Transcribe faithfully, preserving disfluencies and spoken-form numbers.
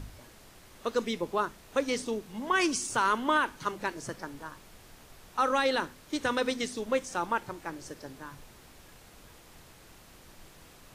พระคัมภีร์บอกว่าพระเยซูไม่สามารถทำการอัศจรรย์ได้อะไรล่ะที่ทำให้พระเยซูไม่สามารถทำการอัศจรรย์ได้